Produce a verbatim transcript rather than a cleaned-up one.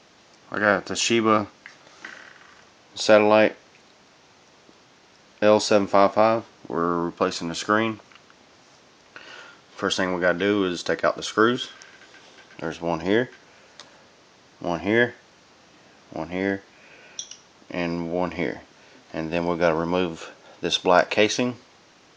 I got the Toshiba Satellite L seven fifty-five. We're replacing the screen. First thing we got to do is take out the screws. There's one here, one here, one here, and one here. And then we've got to remove this black casing